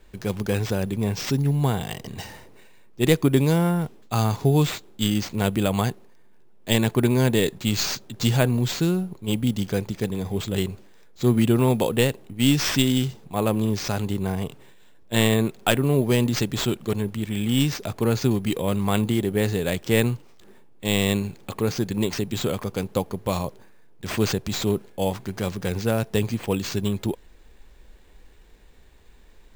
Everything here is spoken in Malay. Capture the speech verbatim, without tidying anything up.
Extravaganza dengan senyuman. Jadi aku dengar uh, host is Nabil Ahmad, and aku dengar that this Jihan Musa maybe digantikan dengan host lain. So we don't know about that. We see malam ni Sunday night, and I don't know when this episode gonna be released. Aku rasa will be on Monday, the best that I can. And aku rasa the next episode aku akan talk about the first episode of Extravaganza. Thank you for listening to